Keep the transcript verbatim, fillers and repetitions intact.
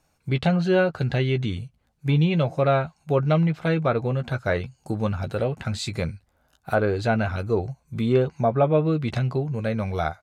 बिथांजोआ खोन्थायो दि बिनि नखरा बदनामनिफ्राय बारग'नो थाखाय गुबुन हादोराव थांसिगोन आरो जानो हागौ बियो माब्लाबाबो बिथांखौ नुनाय नंला।